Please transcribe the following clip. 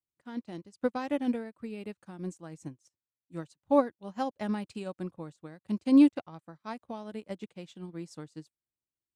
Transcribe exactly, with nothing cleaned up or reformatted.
Content is provided under a Creative Commons license. Your support will help M I T OpenCourseWare continue to offer high-quality educational resources.